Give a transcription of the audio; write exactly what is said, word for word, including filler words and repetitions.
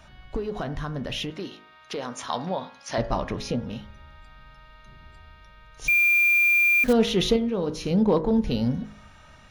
归还他们的失地，这样曹沫才保住性命。科是深入秦国宫廷，